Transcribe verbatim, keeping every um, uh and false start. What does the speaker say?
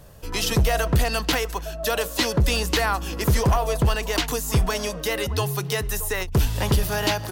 You should get a pen and paper, jot a few things down. If you always wanna get pussy, when you get it, don't forget to say thank you for that.